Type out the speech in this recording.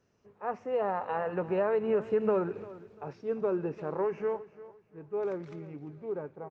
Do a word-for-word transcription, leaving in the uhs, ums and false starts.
hace a, a lo que ha venido siendo, haciendo al desarrollo de toda la vitivinicultura.